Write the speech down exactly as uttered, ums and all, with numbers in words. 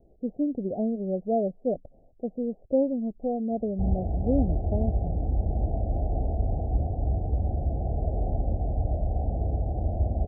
She seemed to be angry as well as sick, for she was scolding her poor mother in the most vehement fashion.